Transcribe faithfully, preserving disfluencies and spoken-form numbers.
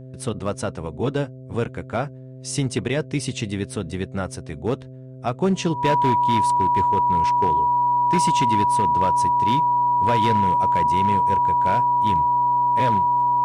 тысяча девятьсот двадцатого года в эр ка ка, с сентября тысяча девятьсот девятнадцатый год окончил пятую Киевскую пехотную школу, тысяча девятьсот двадцать три военную академию эр ка ка им эм